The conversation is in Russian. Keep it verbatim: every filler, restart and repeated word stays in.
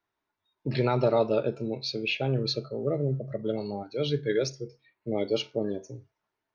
Гренада рада этому совещанию высокого уровня по проблемам молодежи и приветствует молодежь планеты.